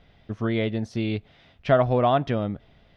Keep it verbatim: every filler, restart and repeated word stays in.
free agency, try to hold on to him.